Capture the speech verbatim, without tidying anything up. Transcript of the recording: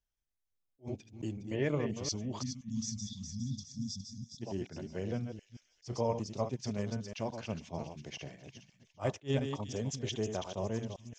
Und in mehreren Versuchen ließen sich die gegebenen Wellen sogar die traditionellen Chakrenfarben bestätigen. Weitgehend Konsens besteht auch darin,